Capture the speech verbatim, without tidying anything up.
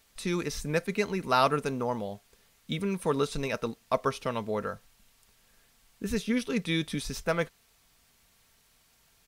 two is significantly louder than normal, even for listening at the upper sternal border. This is usually due to systemic